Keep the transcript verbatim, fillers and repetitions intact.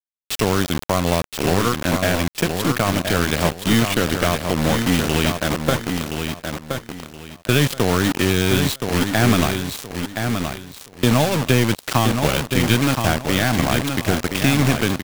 stories in chronological order and adding tips and commentary to help you share the gospel more easily and effectively. Today's story is the Ammonites. The Ammonites. In all of David's conquest, he didn't attack the Ammonites because the king had been